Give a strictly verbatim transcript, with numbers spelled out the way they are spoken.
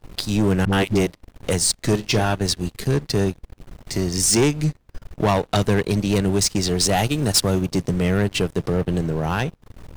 you and I did as good a job as we could to to zig while other Indiana whiskeys are zagging. That's why we did the marriage of the bourbon and the rye.